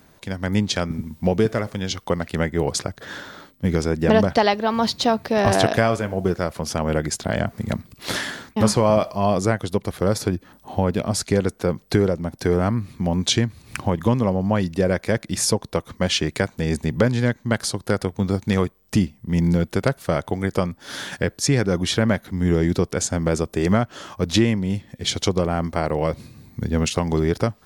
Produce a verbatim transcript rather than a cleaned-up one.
akinek meg nincsen mobiltelefonja, és akkor neki meg jó Slack. Még az egy ember. Mert a Telegram az csak... Az csak kell az egy mobiltelefon számú, hogy regisztrálják, igen. Ja. Na szóval az Ákos dobta fel ezt, hogy, hogy azt kérdezte tőled meg tőlem, Moncsi, hogy gondolom a mai gyerekek is szoktak meséket nézni. Benjinek meg szoktátok mutatni, hogy ti mind nőttetek fel. Konkrétan egy pszichedelikus remek műről jutott eszembe ez a téma. A Jamie és a Csodalámpáról, ugye most angolul írta,